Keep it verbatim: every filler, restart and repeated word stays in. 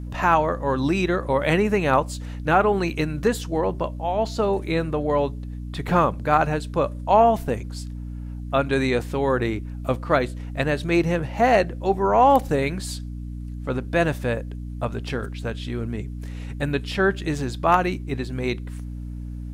power or leader or anything else, not only in this world, but also in the world to come. God has put all things under the authority of Christ and has made him head over all things for the benefit of the church. That's you and me. And the church is his body. It is made